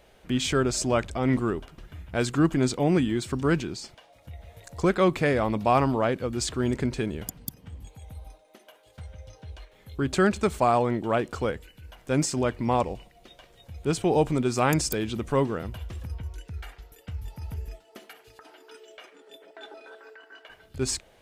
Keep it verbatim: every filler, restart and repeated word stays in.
Be sure to select Ungroup, as grouping is only used for bridges. Click OK on the bottom right of the screen to continue. Return to the file and right-click, then select Model. This will open the design stage of the program. This